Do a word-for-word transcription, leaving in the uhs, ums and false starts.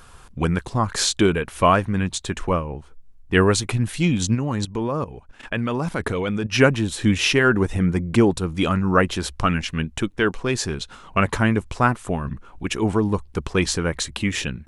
When the clock stood at five minutes to twelve, there was a confused noise below, and Malefico and the judges who shared with him the guilt of the unrighteous punishment took their places on a kind of platform which overlooked the place of execution.